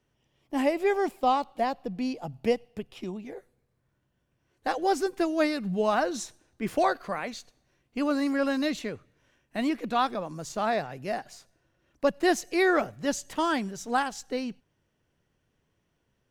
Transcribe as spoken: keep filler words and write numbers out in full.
Now, have you ever thought that to be a bit peculiar? That wasn't the way it was before Christ. He wasn't even really an issue. And you could talk about Messiah, I guess. But this era, this time, this last day,